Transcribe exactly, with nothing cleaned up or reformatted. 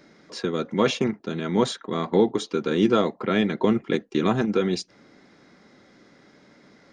Kavatsevad Washington ja Moskva hoogustada Ida-Ukraina konflikti lahendamist.